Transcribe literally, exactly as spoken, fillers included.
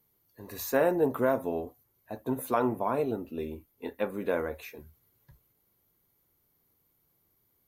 And the sand and gravel had been flung violently in every direction.